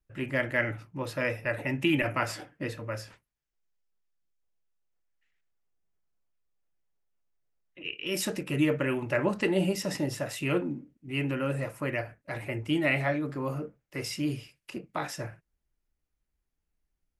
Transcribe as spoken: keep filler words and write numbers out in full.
Explicar, Carlos. Vos sabés, de Argentina pasa, eso pasa. E- Eso te quería preguntar. ¿Vos tenés esa sensación viéndolo desde afuera? Argentina es algo que vos decís, ¿qué pasa?